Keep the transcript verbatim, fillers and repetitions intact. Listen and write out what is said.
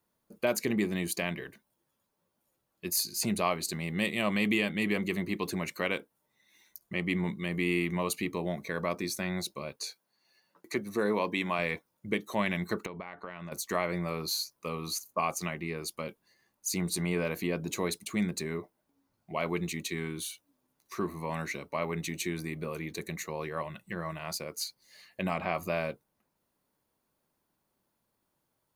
that's going to be the new standard. It's, it seems obvious to me. You know, maybe maybe I'm giving people too much credit. Maybe maybe most people won't care about these things, but it could very well be my Bitcoin and crypto background that's driving those those thoughts and ideas. But it seems to me that if you had the choice between the two, why wouldn't you choose proof of ownership? Why wouldn't you choose the ability to control your own your own assets and not have that